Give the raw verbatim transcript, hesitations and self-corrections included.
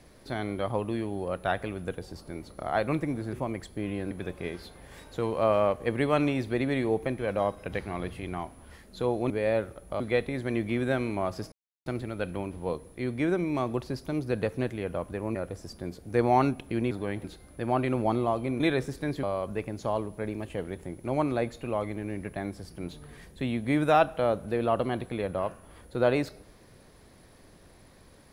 And uh, how do you uh, tackle with the resistance? I don't think this is from experience be the case. So uh, everyone is very very open to adopt the technology now. So where uh, you get is when you give them uh, systems you know that don't work. You give them uh, good systems, they definitely adopt. They don't have resistance. They want unique going. They want you know one login. Only resistance uh, they can solve pretty much everything. No one likes to log in you know, into ten systems. So you give that, uh, they will automatically adopt. So that is